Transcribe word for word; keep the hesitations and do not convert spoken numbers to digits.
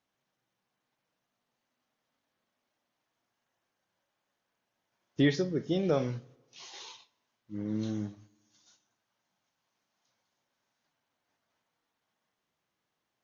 Tears of the Kingdom. Mm,